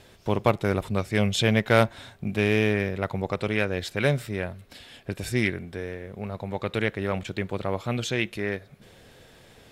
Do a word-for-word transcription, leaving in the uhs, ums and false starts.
por parte de la Fundación Séneca de la convocatoria de excelencia, es decir, de una convocatoria que lleva mucho tiempo trabajándose y que